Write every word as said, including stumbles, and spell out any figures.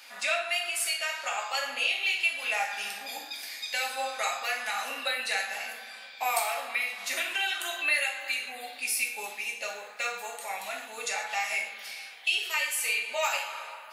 जब मैं किसी का प्रॉपर नेम लेके बुलाती हूँ तब वो प्रॉपर नाउन बन जाता है, और मैं जनरल ग्रुप में रखती हूँ किसी को भी तब तब वो कॉमन हो जाता है। If I say boy,